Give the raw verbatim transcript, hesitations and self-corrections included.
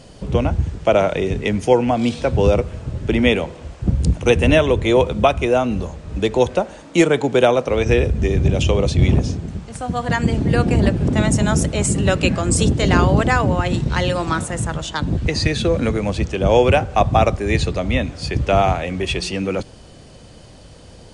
Para eh, en forma mixta poder primero retener lo que va quedando de costa y recuperarla a través de, de, de las obras civiles. ¿Esos dos grandes bloques de los que usted mencionó es lo que consiste la obra o hay algo más a desarrollar? Es eso en lo que consiste la obra. Aparte de eso también se está embelleciendo la